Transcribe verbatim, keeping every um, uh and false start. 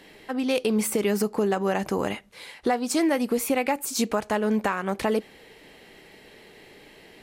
e misterioso collaboratore. La vicenda di questi ragazzi ci porta lontano, tra le